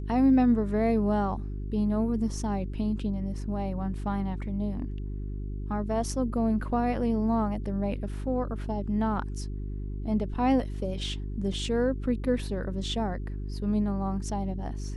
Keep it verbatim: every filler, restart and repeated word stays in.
I remember very well being over the side painting in this way one fine afternoon, our vessel going quietly along at the rate of four or five knots, and a pilot fish, the sure precursor of a shark, swimming alongside of us.